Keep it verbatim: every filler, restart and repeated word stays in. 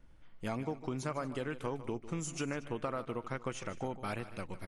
양국 군사관계를 더욱 높은 수준에 도달하도록 할 것이라고 말했다고